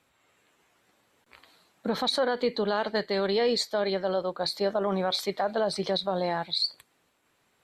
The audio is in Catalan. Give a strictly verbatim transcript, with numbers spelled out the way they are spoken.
Professora titular de Teoria i Història de l'Educació de la Universitat de les Illes Balears.